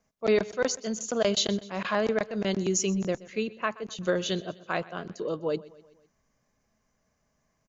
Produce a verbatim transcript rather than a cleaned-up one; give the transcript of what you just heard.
For your first installation, I highly recommend using their pre-packaged version of Python to avoid